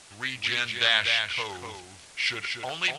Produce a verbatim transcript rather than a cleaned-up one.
regen dash code should only